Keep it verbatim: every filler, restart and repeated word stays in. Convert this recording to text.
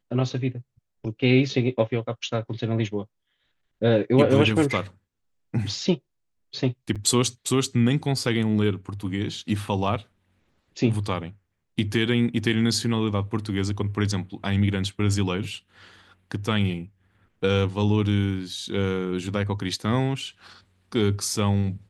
a nossa vida. Porque é isso, ao fim e ao cabo, que está a acontecer em Lisboa. Uh, eu, E eu acho poderem que vamos. votar. Sim, sim, Tipo, pessoas, pessoas que nem conseguem ler português e falar, sim. votarem. E terem, e terem nacionalidade portuguesa, quando, por exemplo, há imigrantes brasileiros que têm ah, valores ah, judaico-cristãos, que, que são